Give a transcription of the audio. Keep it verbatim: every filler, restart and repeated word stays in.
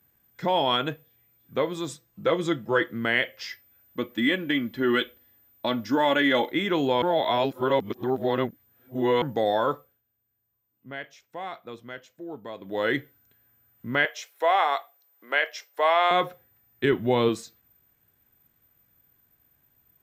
Khan, that was a, that was a great match, but the ending to it, Andrade El Idolo, Alfredo Bar. Match five, that was match four, by the way. Match five, match five, it was